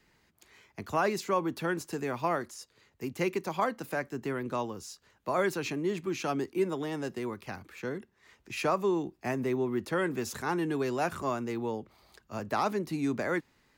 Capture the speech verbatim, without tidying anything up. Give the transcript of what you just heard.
And Klal Yisrael returns to their hearts. They take it to heart, the fact that they're in Galus. Ba'aretz asher nishbu sham, in the land that they were captured. V'shavu, and they will return. V'schanenu elecha, and they will uh, daven to you.